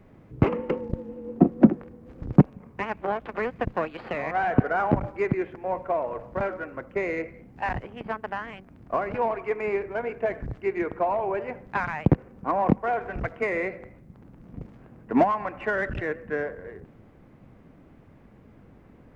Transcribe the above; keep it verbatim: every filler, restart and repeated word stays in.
I have Walter Reuther for you, sir. All right, but I want to give you some more calls. President McKay. Uh, he's on the line. All right, you want to give me, let me take, give you a call, will you? All right. I want President McKay, the Mormon Church at, uh,